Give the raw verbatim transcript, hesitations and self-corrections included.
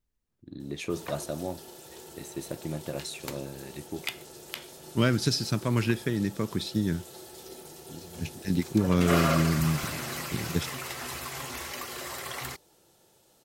les choses grâce à moi. Et c'est ça qui m'intéresse sur euh, les cours. Ouais, mais ça c'est sympa. Moi je l'ai fait à une époque aussi. Euh, je donnais des cours. Euh,